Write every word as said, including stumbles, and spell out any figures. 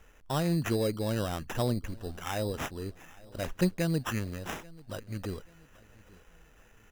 I enjoy going around telling people guilelessly that I think I'm a genius, let me do it.